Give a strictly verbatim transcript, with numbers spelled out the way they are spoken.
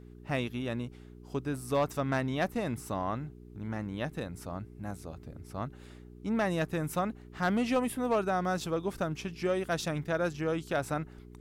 حقیقی یعنی خود ذات و منیت انسان، یعنی منیت انسان نه ذات انسان، این منیت انسان همه جا میتونه وارد عمل شه و گفتم چه جایی قشنگتر از جایی که اصلا